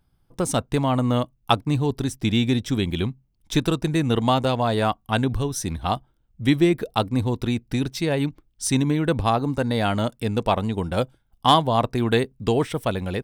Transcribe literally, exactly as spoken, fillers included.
സത്യമാണെന്ന് അഗ്നിഹോത്രി സ്ഥിരീകരിച്ചുവെങ്കിലും ചിത്രത്തിന്റെ നിർമ്മാതാവായ അനുഭവ് സിൻഹ, വിവേക് അഗ്നിഹോത്രി തീർച്ചയായും സിനിമയുടെ ഭാഗം തന്നെയാണ് എന്ന് പറഞ്ഞുകൊണ്ട് ആ വാർത്തയുടെ ദോഷഫലങ്ങളെ